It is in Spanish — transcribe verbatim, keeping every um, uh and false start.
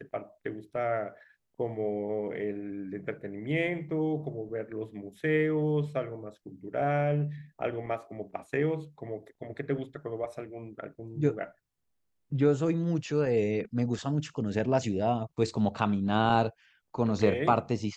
¿Te, te gusta como el entretenimiento, como ver los museos, algo más cultural, algo más como paseos? ¿Cómo, cómo que te gusta cuando vas a algún, algún Yo, lugar? yo soy mucho de, me gusta mucho conocer la ciudad, pues como caminar, Ok, conocer partes